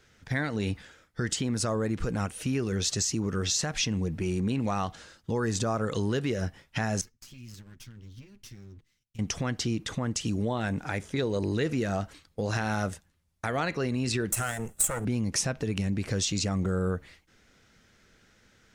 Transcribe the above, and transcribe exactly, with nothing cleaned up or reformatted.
Apparently, her team is already putting out feelers to see what a reception would be. Meanwhile, Lori's daughter, Olivia, has teased a return to YouTube in twenty twenty-one. I feel Olivia will have, ironically, an easier time sort of being accepted again because she's younger.